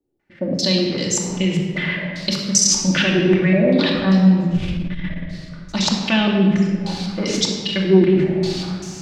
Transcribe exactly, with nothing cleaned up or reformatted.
stages is it's just incredibly real. Um, I just found it just a really